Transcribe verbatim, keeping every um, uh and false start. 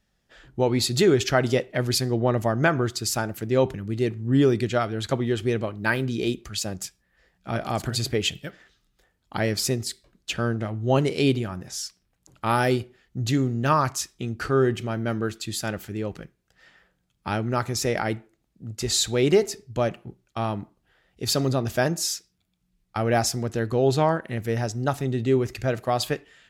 What we used to do is try to get every single one of our members to sign up for the Open. And we did really good job. There was a couple of years we had about ninety-eight percent uh, uh, participation. Yep. I have since turned a one eighty on this. I do not encourage my members to sign up for the Open. I'm not going to say I dissuade it, but um, if someone's on the fence, I would ask them what their goals are. And if it has nothing to do with competitive CrossFit,